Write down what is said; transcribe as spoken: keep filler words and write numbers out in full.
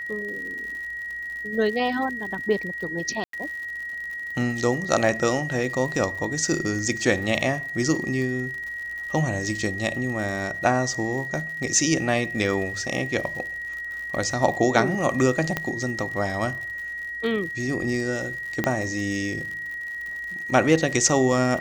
người nghe hơn, là đặc biệt là kiểu người trẻ ấy. Ừ, đúng, dạo này tớ cũng thấy có kiểu có cái sự dịch chuyển nhẹ. Ví dụ như không phải là dịch chuyển nhẹ nhưng mà đa số các nghệ sĩ hiện nay đều sẽ kiểu hỏi sao họ cố gắng Ừ. họ đưa các nhạc cụ dân tộc vào á. Ừ. Ví dụ như cái bài gì bạn biết là cái show